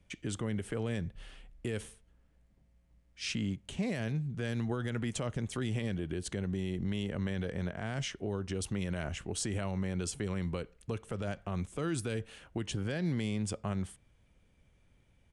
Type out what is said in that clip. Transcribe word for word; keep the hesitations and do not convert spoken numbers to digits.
is going to fill in. If she can, then we're going to be talking three-handed. It's going to be me, Amanda, and Ash, or just me and Ash. We'll see how Amanda's feeling, but look for that on Thursday, which then means on